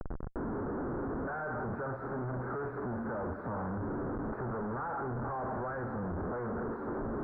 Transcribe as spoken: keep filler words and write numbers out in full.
Add the Justin Furstenfeld song to the Latin Pop Rising playlist.